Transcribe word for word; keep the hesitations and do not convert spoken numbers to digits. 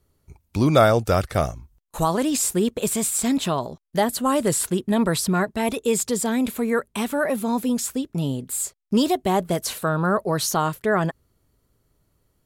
Blue Nile dot com. Quality sleep is essential. That's why the Sleep Number Smart Bed is designed for your ever-evolving sleep needs. Need a bed that's firmer or softer on